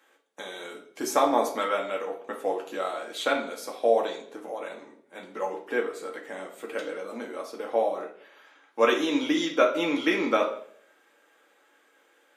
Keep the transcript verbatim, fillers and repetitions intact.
eh, tillsammans med vänner och med folk jag känner så har det inte varit en, en bra upplevelse. Det kan jag förtälja redan nu. Alltså det har varit inlindat, inlindat